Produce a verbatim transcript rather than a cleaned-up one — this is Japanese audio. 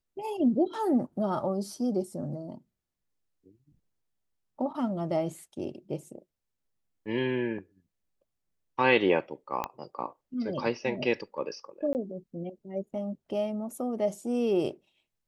スペイン、ご飯が美味しいですよね。ご飯が大好きです。うん。パエリアとか、なんか、はい。そういう海鮮はい。系とかですかね。そうですね。海鮮系もそうだし、